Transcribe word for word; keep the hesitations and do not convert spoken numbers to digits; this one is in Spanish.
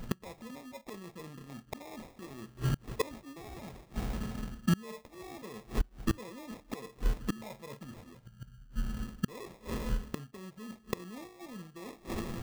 Tienen botones a enriquecerse. Es más, lo quiero, me gusta la franquicia. ¿Ves? Entonces, en un mundo